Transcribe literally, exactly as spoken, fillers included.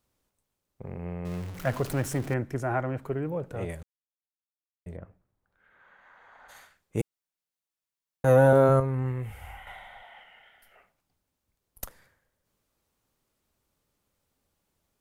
Mm. Ekkor te még szintén tizenhárom év körül voltál? Igen. Igen. Um,